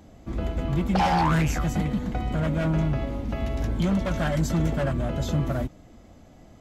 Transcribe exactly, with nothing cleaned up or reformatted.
Bitin kami guys kasi talagang yung pagkain sulit talaga, tapos yung price.